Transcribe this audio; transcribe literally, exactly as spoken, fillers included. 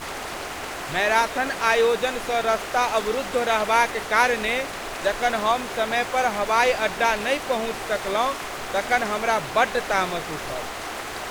Marathon आयोजनसँ रस्ता अवरुद्ध रहबाक कारणेँ जखन हम समय पर हवाई अड्डा नहि पहुँचि सकलहुँ तखन हमरा बड्ड तामस उठल।